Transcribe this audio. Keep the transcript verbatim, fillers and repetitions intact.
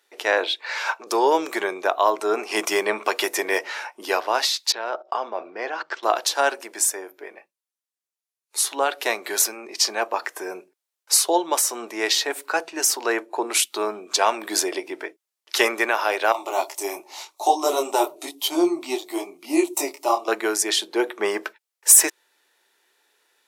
Doğum gününde aldığın hediyenin paketini yavaşça ama merakla açar gibi sev beni. Sularken gözünün içine baktığın, solmasın diye şefkatle sulayıp konuştuğun cam güzeli gibi, kendine hayran bıraktığın, kollarında bütün bir gün bir tek damla gözyaşı dökmeyip